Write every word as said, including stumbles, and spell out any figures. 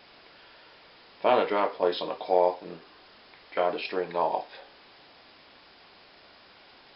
Find a dry place on a cloth and dry the string off.